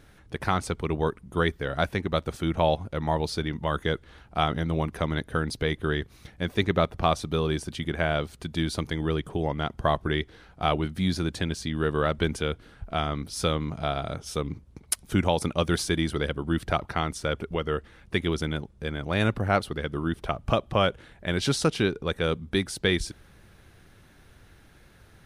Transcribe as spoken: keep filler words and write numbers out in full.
the concept would have worked great there. I think about the food hall at Marble City Market um, and the one coming at Kern's Bakery, and think about the possibilities that you could have to do something really cool on that property uh, with views of the Tennessee River. I've been to um, some uh, some food halls in other cities where they have a rooftop concept, whether I think it was in in Atlanta perhaps, where they had the rooftop putt-putt, and it's just such a like a big space.